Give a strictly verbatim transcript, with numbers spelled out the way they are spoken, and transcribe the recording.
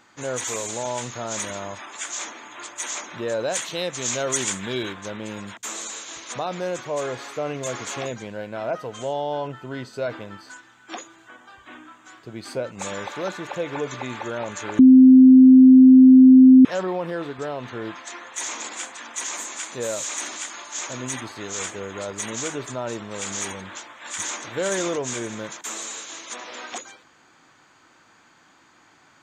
there for a long time now. Yeah, that champion never even moved. I mean, my Minotaur is stunning like a champion right now. That's a long three seconds to be setting there. So let's just take a look at these ground troops. Everyone here is a ground troop. Yeah. I mean, you can see it right there, guys. I mean, they're just not even really moving. Very little movement.